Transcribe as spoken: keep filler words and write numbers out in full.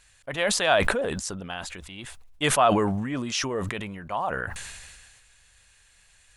I dare say I could, said the Master Thief, if I were really sure of getting your daughter.